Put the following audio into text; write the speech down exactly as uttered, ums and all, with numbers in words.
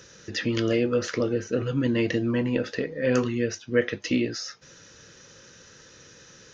Between labor sluggers eliminated many of the earliest racketeers.